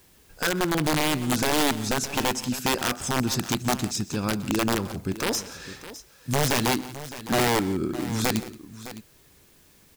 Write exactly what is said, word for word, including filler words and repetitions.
À un moment donné, vous allez vous inspirer de ce qu'il fait, apprendre de ses techniques, et cetera, gagner en compétences. Vous allez, euh, vous allez